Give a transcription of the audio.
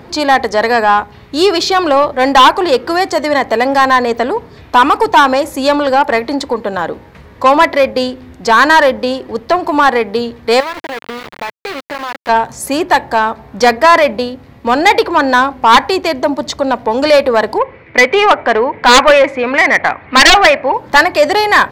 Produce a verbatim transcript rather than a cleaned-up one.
చీలాట జరగగా ఈ విషయంలో రెండు ఆకులు ఎక్కువే చదివిన తెలంగాణ నేతలు తమకు తామే సీఎంలుగా ప్రకటించుకుంటున్నారు. కోమటిరెడ్డి, జానారెడ్డి, ఉత్తమ్ కుమార్ రెడ్డి, రేవంత్ రెడ్డి, బట్టి విక్రమార్క, సీతక్క, జగ్గారెడ్డి, మొన్నటికి మొన్న పార్టీ తీర్థం పుచ్చుకున్న పొంగులేటి వరకు ప్రతి ఒక్కరూ కాబోయే సీఎంలేనట. మరోవైపు తనకెదురైన